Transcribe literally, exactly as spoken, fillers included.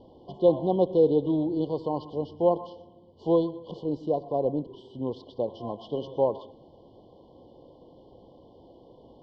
Portanto, na matéria do, em relação aos transportes, foi referenciado claramente pelo senhor Secretário Regional dos Transportes